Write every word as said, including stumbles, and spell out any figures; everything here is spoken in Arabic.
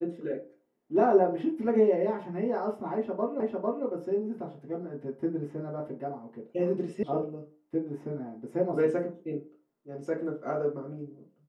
ريد فلاج. لا لا مش ريد فلاج، هي هي عشان هي اصلا عايشه بره عايشه بره بس هي نزلت عشان تكمل تدرس هنا بقى في الجامعه وكده. هي تدرس ان شاء الله. تدرس هنا يعني، بس هي مصرية. هي ساكنه فين؟ يعني ساكنه في قاعده مع مين؟